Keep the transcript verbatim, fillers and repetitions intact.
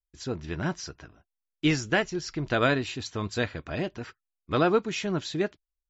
пятьсот двенадцатого издательским товариществом цеха поэтов была выпущена в свет